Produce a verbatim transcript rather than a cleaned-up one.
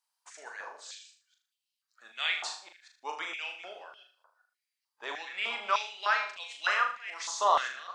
four hills. The night will be no more. They will need no light of lamp or sun